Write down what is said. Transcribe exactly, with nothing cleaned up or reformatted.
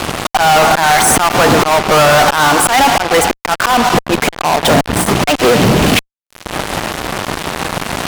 of our software developer um, sign up on grace dot com. You can all join us. Thank you.